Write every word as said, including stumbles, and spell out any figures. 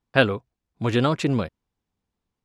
Hello, म्हजें नांव चिन्मय.